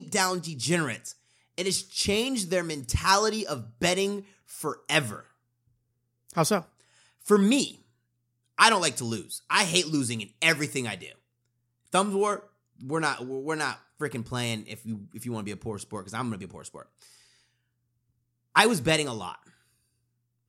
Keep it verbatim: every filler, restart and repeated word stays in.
down degenerates. It has changed their mentality of betting forever. How so? For me, I don't like to lose. I hate losing in everything I do. Thumbs War, we're not we're not freaking playing if you if you want to be a poor sport, because I'm going to be a poor sport. I was betting a lot.